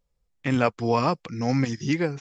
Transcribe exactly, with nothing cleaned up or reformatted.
En la P U A P, no me digas.